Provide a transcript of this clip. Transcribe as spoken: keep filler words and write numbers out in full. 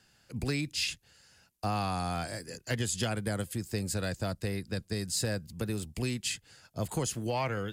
bleach. Uh, I just jotted down a few things that I thought they that they'd said, but it was bleach. Of course, water.